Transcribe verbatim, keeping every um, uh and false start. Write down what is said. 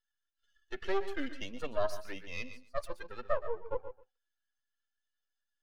They played two teams and lost three games. That's what they did at that World Cup.